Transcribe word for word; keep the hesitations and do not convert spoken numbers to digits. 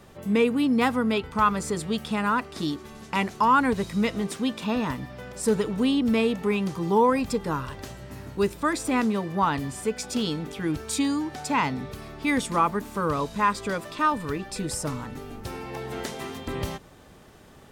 May we never make promises we cannot keep and honor the commitments we can, so that we may bring glory to God. With First Samuel one sixteen through two ten, here's Robert Furrow, pastor of Calvary, Tucson.